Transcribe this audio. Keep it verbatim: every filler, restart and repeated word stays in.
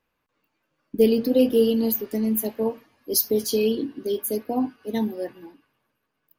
Deliturik egin ez dutenentzako espetxeei deitzeko era modernoa.